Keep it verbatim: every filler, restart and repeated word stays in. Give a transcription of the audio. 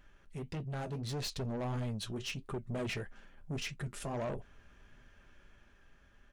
It did not exist in lines which he could measure, which he could follow.